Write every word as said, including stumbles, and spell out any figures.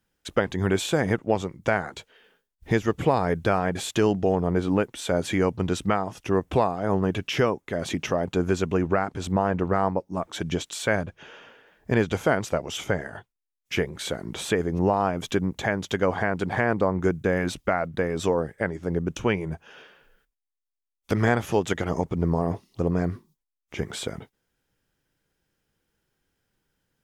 expecting her to say it wasn't that. His reply died stillborn on his lips as he opened his mouth to reply, only to choke as he tried to visibly wrap his mind around what Lux had just said. In his defense, that was fair. Jinx and saving lives didn't tend to go hand in hand on good days, bad days, or anything in between. "The manifolds are going to open tomorrow, little man," Jinx said.